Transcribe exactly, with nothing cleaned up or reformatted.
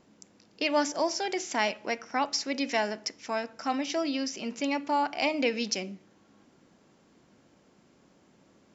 it was also the site where crops were developed for commercial use in Singapore and the region